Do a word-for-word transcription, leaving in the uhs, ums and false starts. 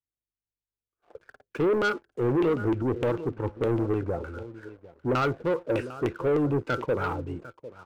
Kema è uno dei due porti profondi del Ghana, l'altro è Sekondi Takoradi.